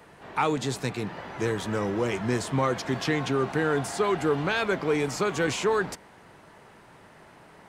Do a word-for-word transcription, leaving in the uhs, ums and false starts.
I was just thinking, there's no way Miss March could change her appearance so dramatically in such a short time.